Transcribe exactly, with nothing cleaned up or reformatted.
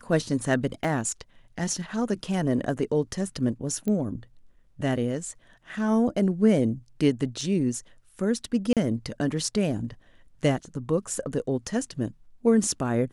Questions have been asked as to how the canon of the Old Testament was formed. That is, how and when did the Jews first begin to understand that the books of the Old Testament were inspired